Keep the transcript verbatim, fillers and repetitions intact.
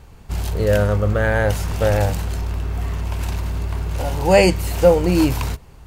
Yeah, I have a mask back. Uh, wait, don't leave.